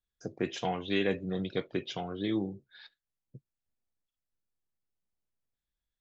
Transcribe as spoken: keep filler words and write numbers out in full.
Ça a peut-être changé, la dynamique a peut-être changé ou...